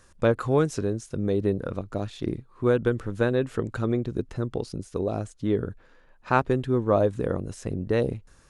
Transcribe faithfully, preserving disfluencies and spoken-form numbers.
By a coincidence, the maiden of Akashi, who had been prevented from coming to the temple since the last year, happened to arrive there on the same day.